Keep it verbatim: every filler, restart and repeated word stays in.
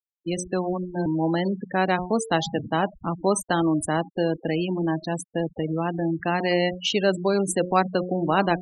Este un moment care a fost așteptat, a fost anunțat. Trăim în această perioadă în care și războiul se poartă cumva, dacă